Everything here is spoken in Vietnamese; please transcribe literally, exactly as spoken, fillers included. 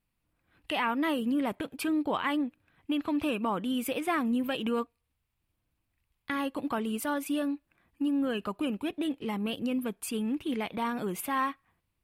Cái áo này như là tượng trưng của anh, nên không thể bỏ đi dễ dàng như vậy được. Ai cũng có lý do riêng, nhưng người có quyền quyết định là mẹ nhân vật chính thì lại đang ở xa.